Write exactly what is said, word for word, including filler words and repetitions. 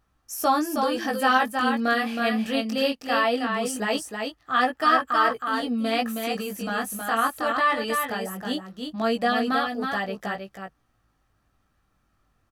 सन् दुई हजार तिनमा हेन्ड्रिकले काइल बुसलाई आर्का आरई म्याक्स सिरिजमा सातवटा रेसका लागि मैदानमा उतारेका।